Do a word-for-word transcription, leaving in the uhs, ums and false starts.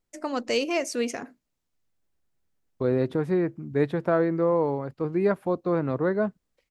como te dije, Suiza. Pues de hecho sí, de hecho estaba viendo estos días fotos de Noruega